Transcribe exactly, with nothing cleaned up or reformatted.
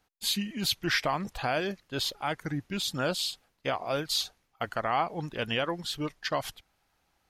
Sie ist Bestandteil des Agribusiness, der als Agrar- und Ernährungswirtschaft